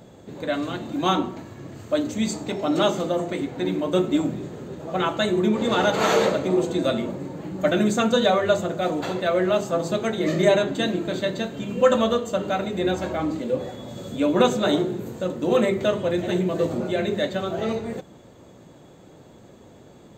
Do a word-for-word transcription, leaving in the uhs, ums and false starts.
शेतकऱ्यांना किमान पंचवीस ते पन्नास हजार रुपये हेक्टरी मदत देऊ, पण आता एवढी मोठी महाराष्ट्रामध्ये अतिवृष्टी झाली। फडणवीसांचं ज्यावेळेला सरकार होतं त्यावेळेला सरसकट एन डी आर एफच्या निकषाच्या तीनपट मदत सरकारने देण्याचं काम केलं। एवढंच नाही तर दोन हेक्टरपर्यंत ही मदत होती आणि त्याच्यानंतर